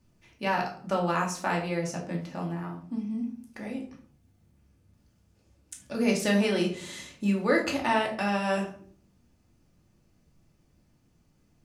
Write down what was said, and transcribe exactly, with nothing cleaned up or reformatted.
Yeah, the last five years up until now. Mm-hmm. Great. Okay, so Haley, you work at a